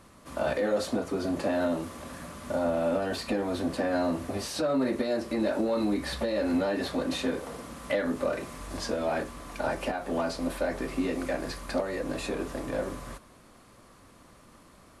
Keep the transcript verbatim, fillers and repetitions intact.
Uh, Aerosmith was in town. Uh, Leonard Skinner was in town. There's so many bands in that one week span, and I just went and showed everybody. And so I, I capitalized on the fact that he hadn't gotten his guitar yet, and I showed the thing to everybody.